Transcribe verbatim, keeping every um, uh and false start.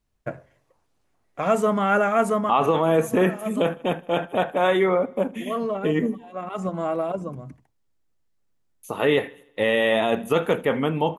عظمة على عظمة على عظمة يا عظمة على ساتر. عظمة. ايوه. والله عظمة ايوه على عظمة على عظمة. صحيح. آه، اتذكر كمان موقف